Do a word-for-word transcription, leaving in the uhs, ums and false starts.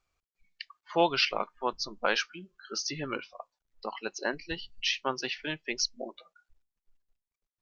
Vorgeschlagen wurde zum Beispiel Christi Himmelfahrt, doch letztendlich entschied man sich für den Pfingstmontag.